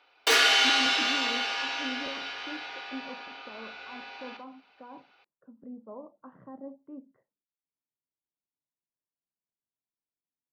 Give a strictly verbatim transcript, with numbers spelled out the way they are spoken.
Mae'n cynnwys etholiadau yn ogystal â gofalgar cyfrifol a charedig.